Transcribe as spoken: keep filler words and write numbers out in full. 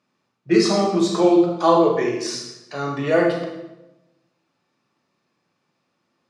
This home was called Alba Base, and the architect